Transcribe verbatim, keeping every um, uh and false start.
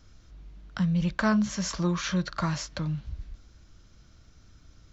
американцы слушают касту